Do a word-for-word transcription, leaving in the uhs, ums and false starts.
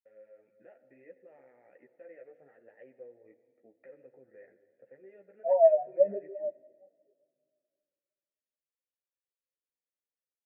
آه لا بيطلع يتريق مثلا على اللعيبه و- والكلام ده كله، يعني انت فاهمني، هي برنامج كوميدي على اليوتيوب.